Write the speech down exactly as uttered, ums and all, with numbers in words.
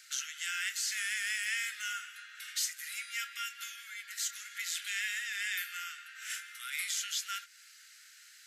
Ζω για εσένα, συντρίμια παντού είναι σκορπισμένα, μα ίσως να...